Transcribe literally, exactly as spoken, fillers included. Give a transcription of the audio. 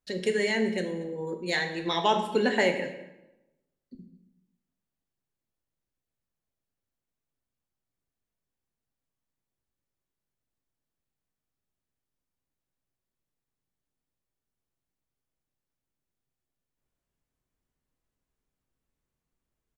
عشان كده يعني كانوا يعني مع بعض في كل حاجة.